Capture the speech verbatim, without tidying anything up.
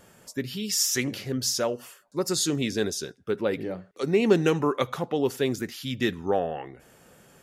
Did he sink himself? Let's assume he's innocent, but like yeah. name a number, a couple of things that he did wrong.